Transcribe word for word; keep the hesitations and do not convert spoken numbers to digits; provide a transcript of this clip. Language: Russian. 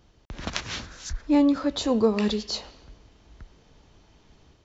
я не хочу говорить